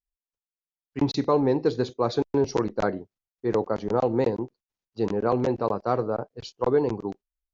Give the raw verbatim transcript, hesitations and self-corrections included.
Principalment es desplacen en solitari, però ocasionalment, generalment a la tarda, es troben en grup.